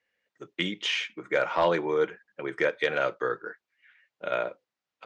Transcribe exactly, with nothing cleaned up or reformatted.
the beach, we've got Hollywood, and we've got In-N-Out Burger. Uh,